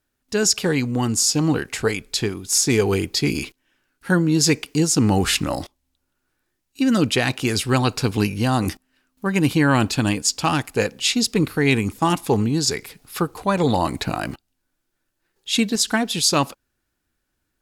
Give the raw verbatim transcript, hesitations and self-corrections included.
does carry one similar trait to C O A T. Her music is emotional. Even though Jackie is relatively young, we're going to hear on tonight's talk that she's been creating thoughtful music for quite a long time. She describes herself